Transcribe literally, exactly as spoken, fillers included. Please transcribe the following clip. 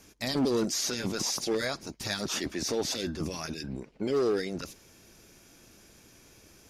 Ambulance service throughout the township is also divided, mirroring the